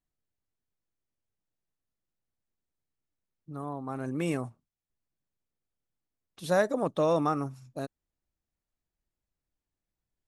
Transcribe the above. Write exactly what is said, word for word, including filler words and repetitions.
No, mano, el mío. Tú sabes como todo, mano.